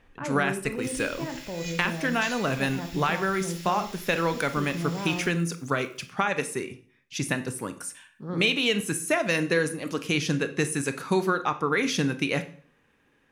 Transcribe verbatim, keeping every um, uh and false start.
Drastically so. After nine eleven, libraries fought the federal government for patrons' right to privacy. She sent us links. Mm. Maybe in S I S seven, there's an implication that this is a covert operation that the F